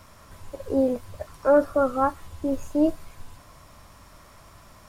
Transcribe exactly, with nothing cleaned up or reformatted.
Il entrera ici.